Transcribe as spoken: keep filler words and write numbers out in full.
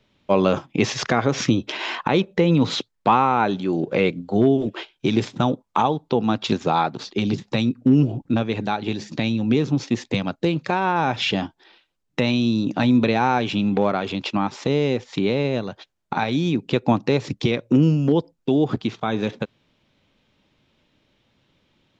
Esses carros assim. Aí tem os Palio, é, Gol, eles são automatizados. Eles têm um, na verdade, eles têm o mesmo sistema. Tem caixa, tem a embreagem, embora a gente não acesse ela. Aí o que acontece é que é um motor que faz essa